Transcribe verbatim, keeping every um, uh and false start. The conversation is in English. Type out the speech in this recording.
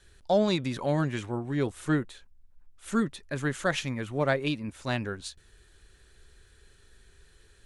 Only these oranges were real fruit. Fruit as refreshing as what I ate in Flanders.